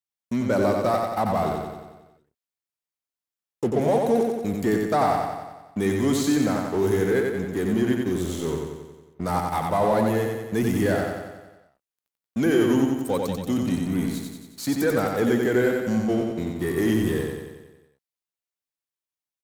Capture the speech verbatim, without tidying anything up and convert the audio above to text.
mbelata abalị. Okpomọkụ nke taa na-egosi na ohere nke mmiri ozuzo na-abawanye n'ehihie a, na-eru forty-two degrees site na elekere mbụ nke ehihie.